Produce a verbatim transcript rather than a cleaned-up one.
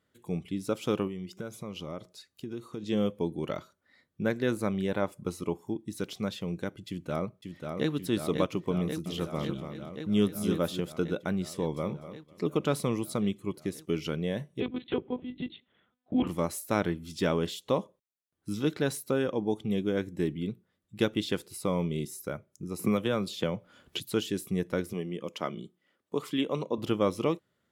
kumpli zawsze robi mi ten sam żart, kiedy chodzimy po górach. Nagle zamiera w bezruchu i zaczyna się gapić w dal, jakby coś zobaczył pomiędzy drzewami. Nie odzywa się wtedy ani słowem, tylko czasem rzuca mi krótkie spojrzenie, jakby chciał powiedzieć: kurwa stary, widziałeś to? Zwykle stoję obok niego jak debil i gapię się w to samo miejsce, zastanawiając się, czy coś jest nie tak z moimi oczami. Po chwili on odrywa wzrok